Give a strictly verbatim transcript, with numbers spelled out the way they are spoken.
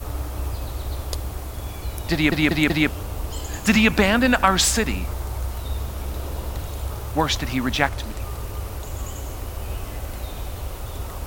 Did he, did he, did he, did he, did he abandon our city? Worse, did he reject me?